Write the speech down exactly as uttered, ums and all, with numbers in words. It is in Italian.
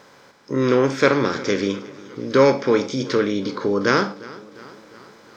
Non fermatevi, dopo i titoli di coda